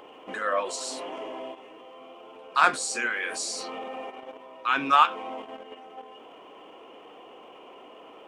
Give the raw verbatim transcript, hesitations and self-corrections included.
Girls, I'm serious. I'm not